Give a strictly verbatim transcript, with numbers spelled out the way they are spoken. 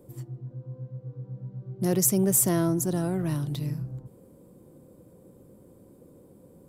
noticing the sounds that are around you.